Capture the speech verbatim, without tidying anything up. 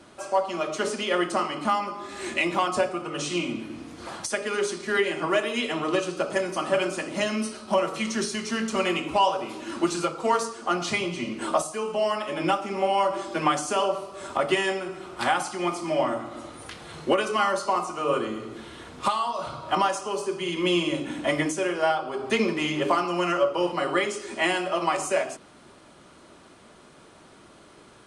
sparking electricity every time we come in contact with the machine. Secular security and heredity and religious dependence on heaven-sent hymns hone a future suture to an inequality, which is of course unchanging, a stillborn and nothing more than myself. Again, I ask you once more, what is my responsibility? How am I supposed to be me and consider that with dignity if I'm the winner of both my race and of my sex?